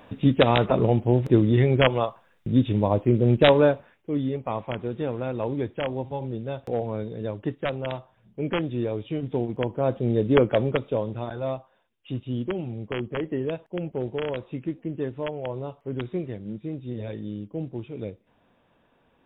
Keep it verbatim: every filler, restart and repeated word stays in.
指責特朗普掉以輕心啦。以前華盛頓州咧都已經爆發咗之後咧，紐約州嗰方面咧個案又激增啦，咁跟住又宣布國家進入呢個緊急狀態啦，遲遲都唔具體地咧公布嗰個刺激經濟方案啦，去到星期五先至係公布出嚟。